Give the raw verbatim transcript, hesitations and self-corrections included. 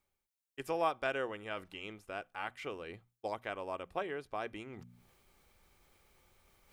it's a lot better when you have games that actually block out a lot of players by being